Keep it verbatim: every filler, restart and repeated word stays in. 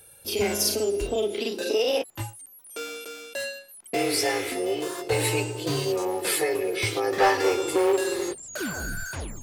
Situation compliquée. Nous avons effectivement fait le choix d'arrêter.